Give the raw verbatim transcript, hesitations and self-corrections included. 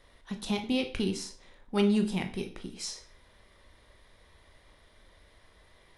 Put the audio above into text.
I can't be at peace when you can't be at peace.